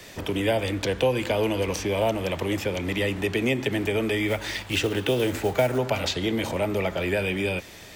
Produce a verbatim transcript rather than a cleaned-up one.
Oportunidad entre todo y cada uno de los ciudadanos de la provincia de Almería, independientemente de dónde viva, y sobre todo enfocarlo para seguir mejorando la calidad de vida.